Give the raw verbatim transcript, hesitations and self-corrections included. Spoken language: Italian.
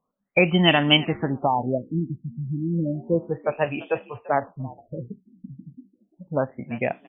È generalmente solitaria, improvvisamente è stata vista spostarsi in sé. La figa.